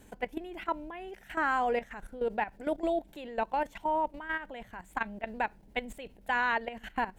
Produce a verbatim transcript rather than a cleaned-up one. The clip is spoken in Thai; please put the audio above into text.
แต่ที่นี่ทำไม่คาวเลยค่ะคือแบบลูกๆกินแล้วก็ชอบมากเลยค่ะสั่งกันแบบเป็นสิบจานเลยค่ะ